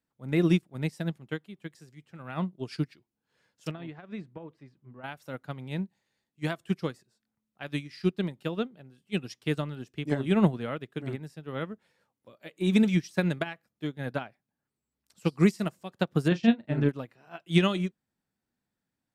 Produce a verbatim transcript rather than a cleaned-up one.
When they leave, when they send it from Turkey, Turkey says, if you turn around, we'll shoot you. So now you have these boats, these rafts that are coming in. You have two choices. Either you shoot them and kill them, and you know there's kids on there, there's people. Yeah. You don't know who they are. They could yeah. be innocent or whatever. Even if you send them back, they're going to die. So Greece in a fucked up position, and they're like, uh, you know, you